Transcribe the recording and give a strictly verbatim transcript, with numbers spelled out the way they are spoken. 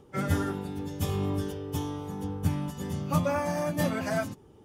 Hope I never have